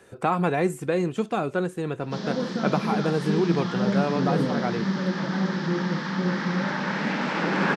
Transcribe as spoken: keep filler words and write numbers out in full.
بتاع احمد عز باين، شفته على روتانا السينما. طب ما انت ابقى بنزله لي برضه، انا ده برضه عايز اتفرج عليه.